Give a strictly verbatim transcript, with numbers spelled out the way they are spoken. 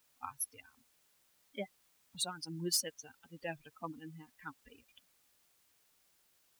bare stjerne. Ja. Og så har han så modsat sig, og det er derfor, der kommer den her kamp bagefter.